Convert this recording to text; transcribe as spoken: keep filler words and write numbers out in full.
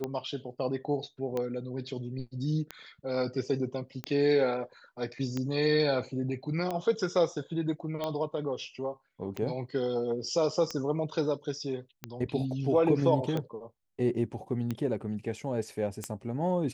au marché pour faire des courses pour euh, la nourriture du midi, euh, tu essayes de t'impliquer euh, à cuisiner, à filer des coups de main. En fait, c'est ça, c'est filer des coups de main à droite à gauche, tu vois. Ok. Donc euh, ça, ça c'est vraiment très apprécié. Et Donc pour, ils pour voient l'effort en communiquer, fait, quoi. et, et pour communiquer, la communication, elle se fait assez simplement.